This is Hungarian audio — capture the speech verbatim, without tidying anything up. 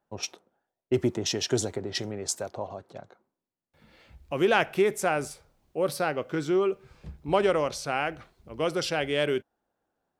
Most építési és közlekedési minisztert hallhatják. A világ kétszáz országa közül Magyarország a gazdasági erőt